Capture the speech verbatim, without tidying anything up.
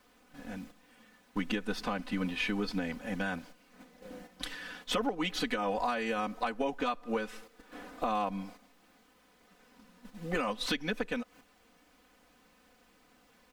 And we give this time to you in Yeshua's name. Amen. Several weeks ago, I um, I woke up with, um, you know, significant